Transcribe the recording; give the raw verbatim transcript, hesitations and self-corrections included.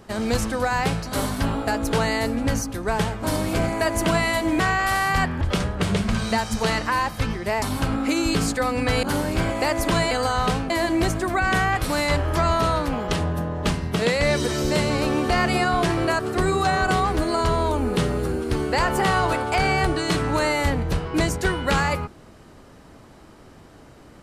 And Mister Right, that's when Mister Right, that's when Matt, that's when I figured out he strung me. That's when along and Mister Right went wrong. Everything that he owned I threw out on the lawn. That's how it ended when Mister Right